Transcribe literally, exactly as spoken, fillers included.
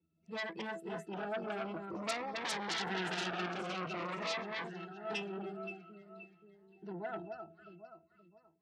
There is this low low low the world.